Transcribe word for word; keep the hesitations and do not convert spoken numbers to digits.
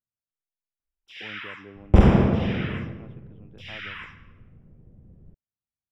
O enviarle un, no sé qué es un, de, ah, ya sé.